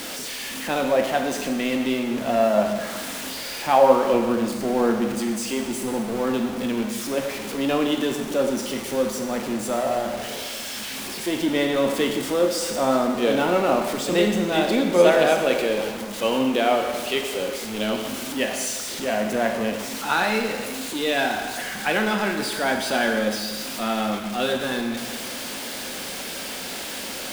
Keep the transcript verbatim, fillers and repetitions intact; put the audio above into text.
kind of like have this commanding uh, power over his board, because he would skate this little board and, and it would flick. You know, when he does, does his kick flips and like his uh, fakie manual, fakie flips. Um, yeah. And I don't know, for some reason that they do both have like a boned out kick flip, you know? Yes. Yeah, exactly. I, yeah, I don't know how to describe Cyrus um, other than